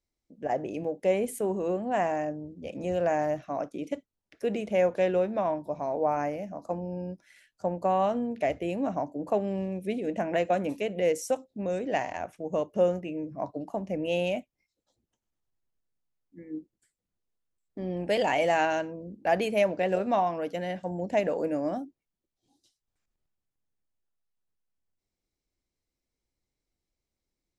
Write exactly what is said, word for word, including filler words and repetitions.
lại bị một cái xu hướng là dạng như là họ chỉ thích cứ đi theo cái lối mòn của họ hoài ấy. Họ không không có cải tiến, và họ cũng không, ví dụ thằng đây có những cái đề xuất mới lạ phù hợp hơn thì họ cũng không thèm nghe ấy. Ừ. Ừ, với lại là đã đi theo một cái lối mòn rồi cho nên không muốn thay đổi nữa.